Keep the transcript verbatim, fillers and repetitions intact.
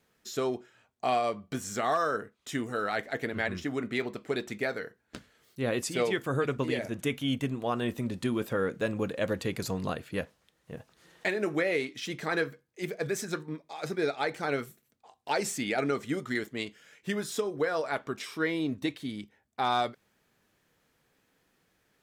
so uh, bizarre to her, I, I can imagine mm-hmm. she wouldn't be able to put it together. Yeah, it's so, easier for her to believe yeah. that Dickie didn't want anything to do with her than would ever take his own life. Yeah, yeah. And in a way, she kind of, if, this is a, something that I kind of, I see, I don't know if you agree with me, he was so well at portraying Dickie uh,